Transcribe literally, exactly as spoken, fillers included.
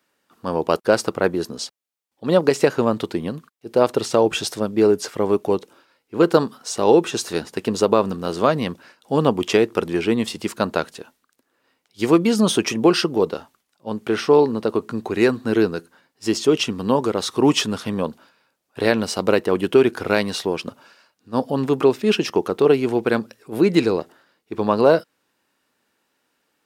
моего подкаста про бизнес. У меня в гостях Иван Тутынин, это автор сообщества «Белый цифровой код». И в этом сообществе с таким забавным названием он обучает продвижению в сети ВКонтакте. Его бизнесу чуть больше года. Он пришел на такой конкурентный рынок. Здесь очень много раскрученных имен. Реально собрать аудиторию крайне сложно. Но он выбрал фишечку, которая его прям выделила и помогла